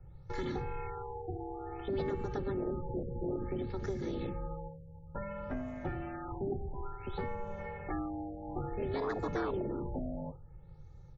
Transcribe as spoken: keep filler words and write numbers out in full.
から君の言葉に僕がいる。自分のことよりも